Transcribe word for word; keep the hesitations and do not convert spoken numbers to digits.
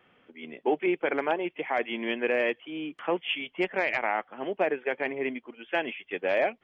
بینێ بۆ پێی پەرلەمانی ئیتیحادی نوێنەرایەتی خەڵکی تێکڕای عێراق هەموو پارێزگاکانی هەرێمی کوردستانیشی تێدایە